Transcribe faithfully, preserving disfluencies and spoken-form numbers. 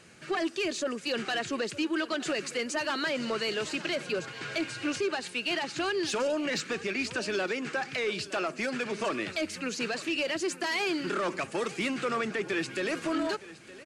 Cualquier solución para su vestíbulo con su extensa gama en modelos y precios. Exclusivas Figueras son... Son especialistas en la venta e instalación de buzones. Exclusivas Figueras está en... Rocafort ciento noventa y tres, teléfono...